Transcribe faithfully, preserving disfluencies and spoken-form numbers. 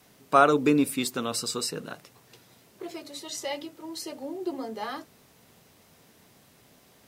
para o benefício da nossa sociedade. Prefeito, o senhor segue para um segundo mandato?